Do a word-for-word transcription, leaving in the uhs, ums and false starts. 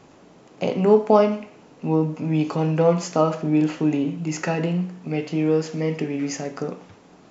at no point will we condone staff wilfully discarding materials meant to be recycled